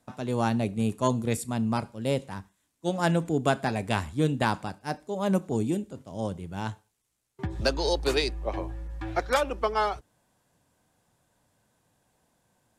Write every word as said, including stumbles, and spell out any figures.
paliwanag ni Congressman Marcoleta kung ano po ba talaga yun dapat at kung ano po yun totoo, di ba? Nag-ooperate. Uh-huh. At lalo pa nga